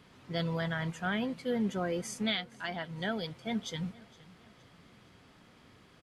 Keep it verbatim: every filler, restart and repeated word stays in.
Then when I'm trying to enjoy a snack I have no intention